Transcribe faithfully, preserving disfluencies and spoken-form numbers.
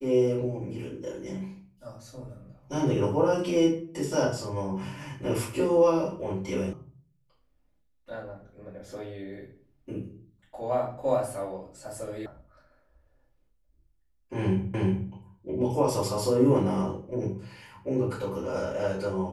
系も見るんだよね。あ、そうなんだ。なんだけど、ホラー系ってさ、その、なんか不協和音って言われるあ、なんか、まあ、でもそういうの。怖、怖さを誘うようん、うん。まあ、怖さを誘うような、うん、音楽とかが、えっと、